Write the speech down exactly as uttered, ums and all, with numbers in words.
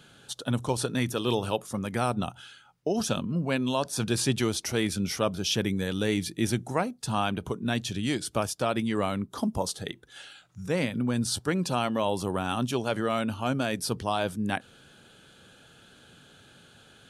And of course it needs a little help from the gardener. Autumn, when lots of deciduous trees and shrubs are shedding their leaves, is a great time to put nature to use by starting your own compost heap. Then, when springtime rolls around, you'll have your own homemade supply of nat-